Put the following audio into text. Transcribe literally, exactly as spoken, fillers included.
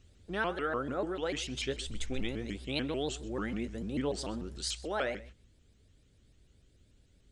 Now there are no relationships between the handles or any of the needles on the display.